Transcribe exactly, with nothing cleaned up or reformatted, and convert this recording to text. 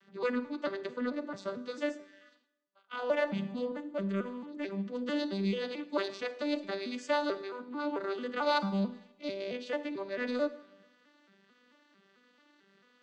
Y bueno, justamente fue lo que pasó. Entonces, ahora mismo me encuentro en un, en un punto de mi vida en el cual ya estoy estabilizado en un nuevo rol de trabajo, eh, ya tengo mi horario